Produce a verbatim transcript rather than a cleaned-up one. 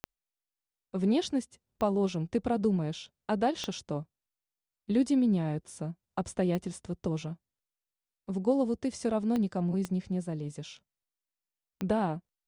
Внешность, положим, ты продумаешь, а дальше что? Люди меняются, обстоятельства тоже. В голову ты все равно никому из них не залезешь. Да,